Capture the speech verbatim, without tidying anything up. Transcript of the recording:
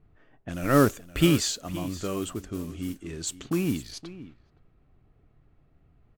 and on earth peace among those with whom he is pleased.